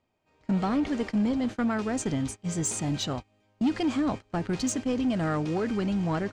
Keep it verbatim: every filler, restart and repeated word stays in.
combined with a commitment from our residents, is essential. You can help by participating in our award-winning water